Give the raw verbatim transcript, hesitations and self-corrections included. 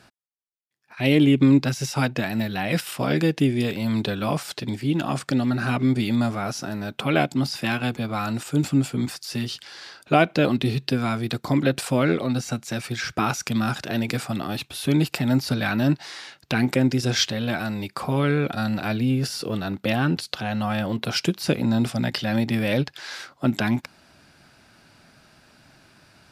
Hi ihr Lieben, das ist heute eine Live-Folge, die wir im The Loft in Wien aufgenommen haben. Wie immer war es eine tolle Atmosphäre. Wir waren fünfundfünfzig Leute und die Hütte war wieder komplett voll und es hat sehr viel Spaß gemacht, einige von euch persönlich kennenzulernen. Danke an dieser Stelle an Nicole, an Alice und an Bernd, drei neue UnterstützerInnen von Erklär mir die Welt, und danke